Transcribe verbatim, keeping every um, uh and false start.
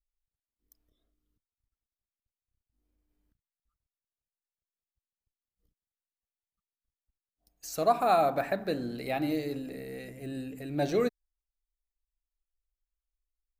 الصراحة بحب ال... يعني ال... ال- الماجوريتي